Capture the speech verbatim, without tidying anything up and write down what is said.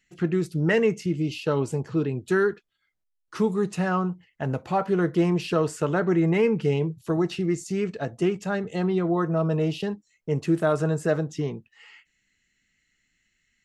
produced many T V shows, including Dirt, Cougar Town, and the popular game show Celebrity Name Game, for which he received a Daytime Emmy Award nomination in two thousand seventeen.